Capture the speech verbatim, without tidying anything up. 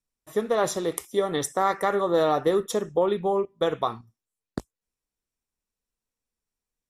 La organización de la selección está a cargo de la Deutscher Volleyball-Verband.